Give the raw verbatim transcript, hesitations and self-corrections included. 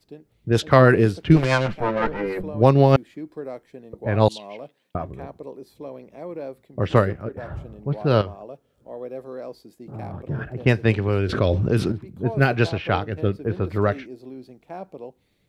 This card is two mana for a one one, and also uh, capital is flowing out of or sorry, uh, what's the or whatever else is the capital. Oh, God, I can't think of what it's called. It's, it's not just a shock; it's a it's a direction. Is losing capital.